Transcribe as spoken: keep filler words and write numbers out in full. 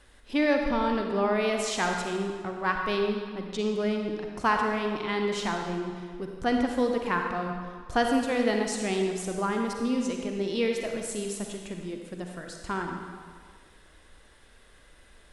Hereupon a glorious shouting, a rapping, a jingling, a clattering, and a shouting, with plentiful da capo, pleasanter than a strain of sublimest music in the ears that receive such a tribute for the first time.